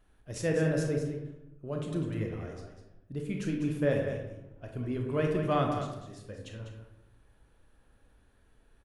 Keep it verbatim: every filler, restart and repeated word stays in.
I said earnestly, I want you to realize that if you treat me fairly, I can be of great advantage to this venture.